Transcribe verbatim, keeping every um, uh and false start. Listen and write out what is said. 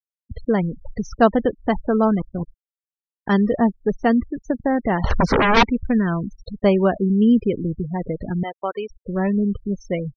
At length discovered at Thessalonica, and as the sentence of their death was already pronounced, they were immediately beheaded and their bodies thrown into the sea.